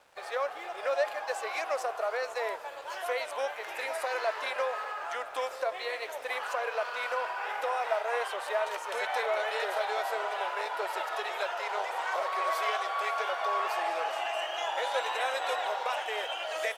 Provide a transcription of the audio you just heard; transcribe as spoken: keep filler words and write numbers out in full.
Y no dejen de seguirnos a través de Facebook, Extreme Fighter Latino, YouTube también, Extreme Fighter Latino y todas las redes sociales. Twitter también salió hace unos momentos, Extreme Latino, para que nos sigan en Twitter a todos los seguidores. Eso es literalmente un combate de